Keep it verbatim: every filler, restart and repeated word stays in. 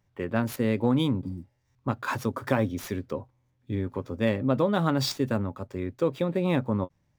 で、男性ごにん、うん。まあ、家族会議するということで、まあ、どんな話してたのかというと、基本的にはこの